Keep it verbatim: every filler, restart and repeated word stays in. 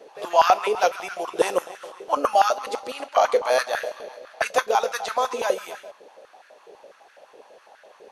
दुआ नहीं लगती मुर्दे नूं, वो नमाज विच पीन पा के बह जाए। इत्थे गल ते जमा दी आई है।